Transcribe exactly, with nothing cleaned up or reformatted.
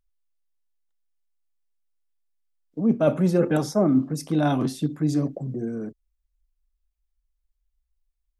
Oui, par plusieurs personnes, puisqu'il a reçu plusieurs coups de,